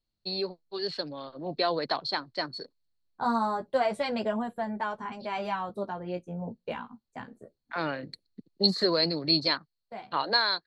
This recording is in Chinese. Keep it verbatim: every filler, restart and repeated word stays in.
或是什么目标为导向这样子。呃，对，所以每个人会分到他应该要做到的业绩目标这样子。嗯，以此为努力这样。对，好，那